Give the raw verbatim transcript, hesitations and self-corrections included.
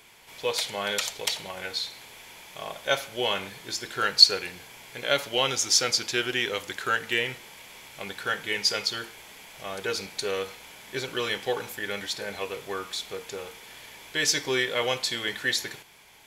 plus minus, plus minus. Uh, F one is the current setting, and F one is the sensitivity of the current gain on the current gain sensor. Uh, it doesn't uh, isn't really important for you to understand how that works, but uh, basically I want to increase the